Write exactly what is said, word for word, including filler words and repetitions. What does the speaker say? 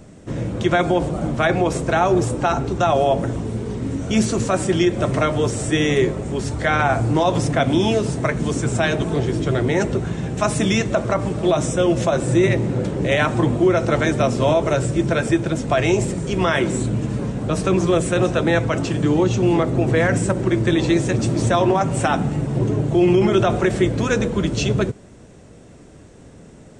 que vai, vai mostrar o status da obra. Isso facilita para você buscar novos caminhos, para que você saia do congestionamento, facilita para a população fazer é, a procura através das obras e trazer transparência e mais. Nós estamos lançando também a partir de hoje uma conversa por inteligência artificial no WhatsApp, com o número da Prefeitura de Curitiba.